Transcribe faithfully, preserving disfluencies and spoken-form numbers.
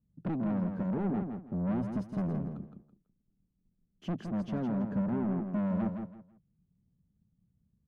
Прыгнула корова вместе с теленком. Чик сначала на корову и ее